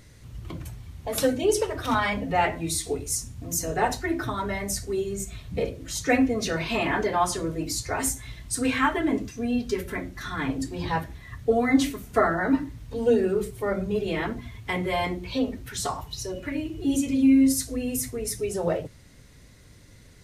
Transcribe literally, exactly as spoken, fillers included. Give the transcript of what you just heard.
And so these are the kind that you squeeze. And so that's pretty common, squeeze. It strengthens your hand and also relieves stress. So we have them in three different kinds. We have orange for firm, blue for medium, and then pink for soft. So pretty easy to use, squeeze, squeeze, squeeze away.